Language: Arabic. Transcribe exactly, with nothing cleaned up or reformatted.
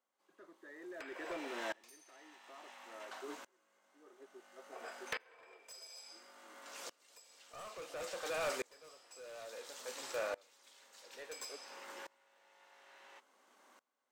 انت كنت قايل لي قبل كده ان انت عايز تعرف جزء السوبر نتورك مثلا. اه كنت سألتك عليها قبل كده بس لقيتك انت لقيتك بتقول